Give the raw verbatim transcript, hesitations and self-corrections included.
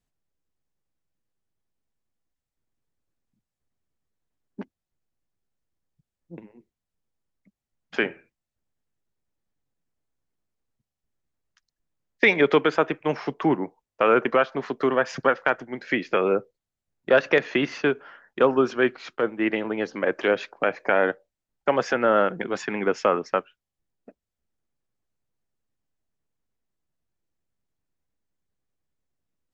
Uhum. Sim. Sim, eu estou a pensar tipo num futuro. Tá a ver? Tipo, eu acho que no futuro vai, vai ficar tipo, muito fixe, tá a ver? Eu acho que é fixe eles meio que expandirem linhas de metro. Eu acho que vai ficar. É uma cena, uma cena engraçada, sabes?